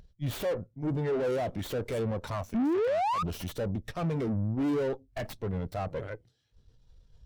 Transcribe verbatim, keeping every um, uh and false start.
you start moving your way up. You start getting more confidence. You start becoming a real expert in a topic. Right.